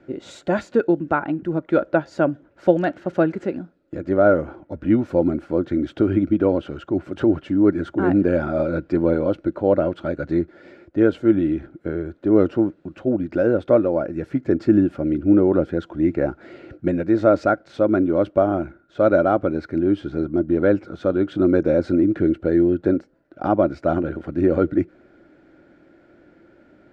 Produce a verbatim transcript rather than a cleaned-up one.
største åbenbaring, du har gjort dig som formand for Folketinget? Ja, det var jo at blive formand for Folketinget. Det stod ikke i mit årssko for toogtyve, at jeg skulle ind der, og det var jo også med kort aftræk, og det, det er selvfølgelig, øh, det var jeg to, utrolig glad og stolt over, at jeg fik den tillid fra mine et hundrede og otteoghalvfjerds kollegaer. Men når det så er sagt, så er man jo også bare, så er der et arbejde, der skal løses, altså man bliver valgt, og så er det jo ikke sådan noget med, at der er sådan en indkøringsperiode. Den arbejde starter jo fra det her øjeblik.